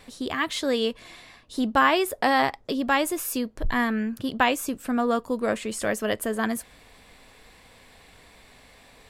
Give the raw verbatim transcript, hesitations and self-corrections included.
He actually he buys a he buys a soup um he buys soup from a local grocery store is what it says on his